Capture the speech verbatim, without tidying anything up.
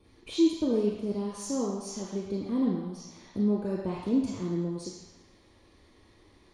She's believed that our souls have lived in animals and will go back into animals